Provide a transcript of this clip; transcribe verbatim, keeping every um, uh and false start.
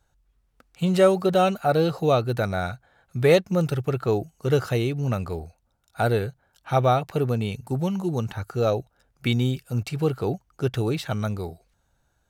हिन्जाव गोदान आरो हौवा गोदाना वेद मोन्थोरफोरखौ रोखायै बुंनांगौ आरो हाबा फोरबोनि गुबुन गुबुन थाखोआव बिनि ओंथिफोरखौ गोथौयै साननांगौ।